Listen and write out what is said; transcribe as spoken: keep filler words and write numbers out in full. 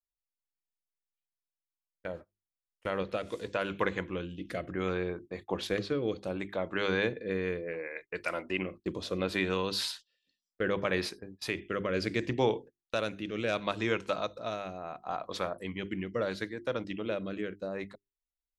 Claro, claro, está, está el, por ejemplo, el DiCaprio de, de Scorsese o está el DiCaprio de, eh, de Tarantino. Tipo, son así dos, pero parece, sí, pero parece que tipo Tarantino le da más libertad a, a- o sea, en mi opinión parece que Tarantino le da más libertad a DiCaprio.